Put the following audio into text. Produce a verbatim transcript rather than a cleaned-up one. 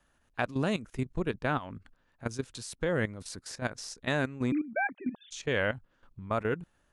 At length he put it down, as if despairing of success, and, leaning back in his chair, muttered,